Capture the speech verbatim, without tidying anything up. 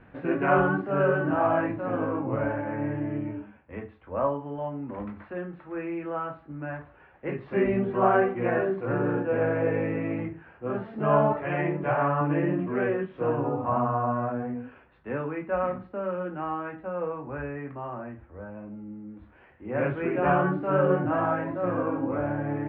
to dance the night away. It's twelve long months since we last met, it seems like yesterday. The snow came down in drifts so high, still we danced the night away, my friends. Yes, we danced the night away.